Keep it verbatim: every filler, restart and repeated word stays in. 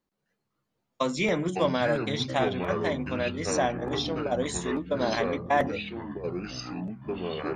بازی امروز با مراکش تقریبا تعیین کننده سرنوشتمون برای صعود به مرحله بعده.